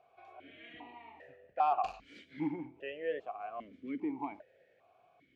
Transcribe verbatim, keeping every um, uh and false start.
大家好，学音乐的小孩哦，不会变坏。